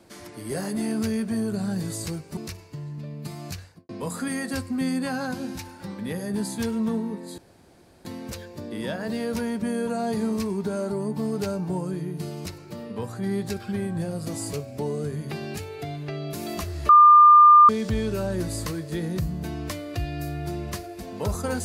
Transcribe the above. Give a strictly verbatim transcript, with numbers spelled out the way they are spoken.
Я не выбираю свой путь, Бог видит меня, мне не свернуть. Я не выбираю дорогу домой, Бог ведет меня за собой. Выбираю свой день, Бог